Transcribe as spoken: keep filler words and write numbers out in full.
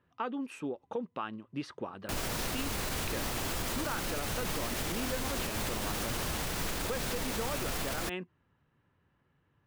ad un suo compagno di squadra, Steve Kerr, durante la stagione millenovecentonovantatré. Questo episodio ha chiaramente